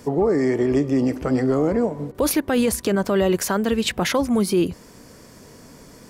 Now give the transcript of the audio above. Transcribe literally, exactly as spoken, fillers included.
Другой религии никто не говорил. После поездки Анатолий Александрович пошел в музей.